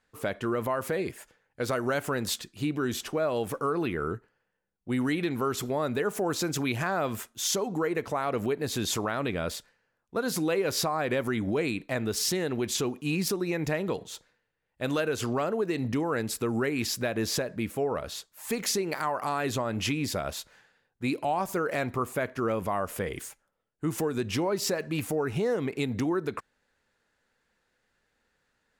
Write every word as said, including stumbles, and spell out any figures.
perfecter of our faith. As I referenced Hebrews twelve earlier, we read in verse one, therefore, since we have so great a cloud of witnesses surrounding us, let us lay aside every weight and the sin which so easily entangles, and let us run with endurance the race that is set before us, fixing our eyes on Jesus, the author and perfecter of our faith, who for the joy set before him endured the